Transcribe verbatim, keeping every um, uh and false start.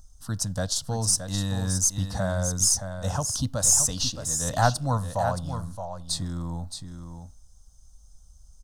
fruits and vegetables, fruits and vegetables is, because is because they help keep us, help satiated. Keep us satiated. It adds more volume, adds more volume to, to